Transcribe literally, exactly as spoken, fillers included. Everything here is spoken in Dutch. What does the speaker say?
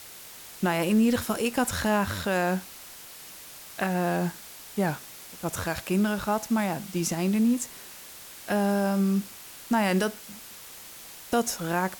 nou ja, in ieder geval, ik had graag... Uh, uh, ja, ik had graag kinderen gehad, maar ja, die zijn er niet. Um, nou ja, dat, dat raakt